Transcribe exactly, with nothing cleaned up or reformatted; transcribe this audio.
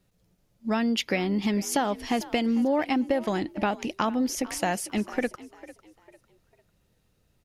Rundgren himself has been more ambivalent about the album's success and critical